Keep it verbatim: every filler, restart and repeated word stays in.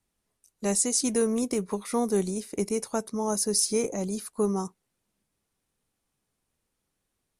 La cécidomyie des bourgeons de l'if est étroitement associée à l'if commun.